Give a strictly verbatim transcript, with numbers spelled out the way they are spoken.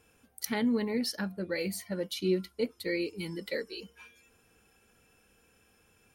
Ten winners of the race have achieved victory in the Derby.